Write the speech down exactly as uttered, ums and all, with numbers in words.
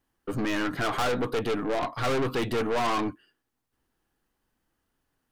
manner, kind of highlight what they did wrong, highlight what they did wrong,